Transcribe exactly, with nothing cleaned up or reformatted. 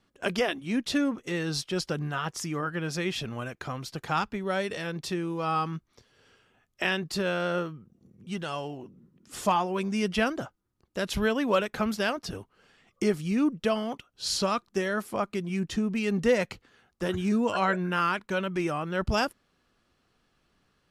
again, YouTube is just a Nazi organization when it comes to copyright and to, um, and to, you know, following the agenda. That's really what it comes down to. If you don't suck their fucking YouTubian dick, then you are not going to be on their platform.